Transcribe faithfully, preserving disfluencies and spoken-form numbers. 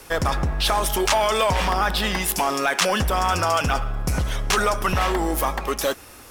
Shouts to all of my G's, man, like Montana. Pull up in a Rover, protect